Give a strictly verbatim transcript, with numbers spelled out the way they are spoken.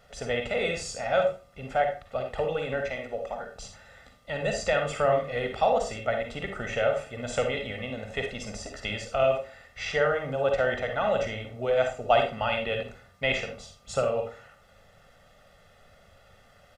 severe case have, in fact, like totally interchangeable parts. And this stems from a policy by Nikita Khrushchev in the Soviet Union in the fifties and sixties of sharing military technology with like-minded nations. So